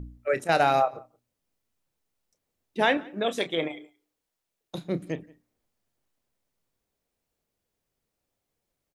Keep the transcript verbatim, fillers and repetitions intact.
Aprovechar a... Chan, no sé quién es.